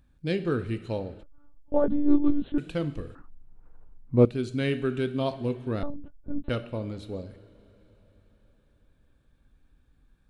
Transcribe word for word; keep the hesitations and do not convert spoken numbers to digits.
"Neighbor," he called, "why do you lose your temper?" But his neighbor did not look round and kept on his way.